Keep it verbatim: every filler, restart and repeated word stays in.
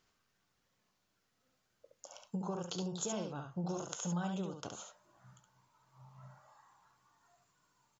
город лентяево город самолетов